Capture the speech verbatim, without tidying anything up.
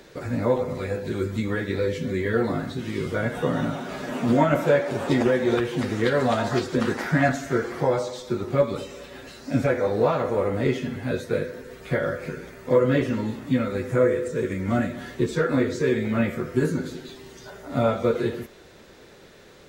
I think ultimately it had to do with deregulation of the airlines as you go back far enough. One effect of deregulation of the airlines has been to transfer costs to the public. In fact, a lot of automation has that character. Automation, you know, they tell you it's saving money. It certainly is saving money for businesses, uh, but it